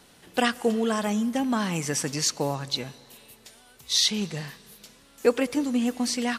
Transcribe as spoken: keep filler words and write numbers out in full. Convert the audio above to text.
para acumular ainda mais essa discórdia. Chega, eu pretendo me reconciliar